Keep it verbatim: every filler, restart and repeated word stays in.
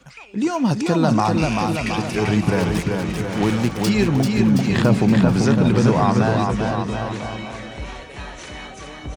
اليوم هتكلم عن فكرة الريبراند واللي كتير ممكن يخافوا منها بالذات اللي بدوا أعمال.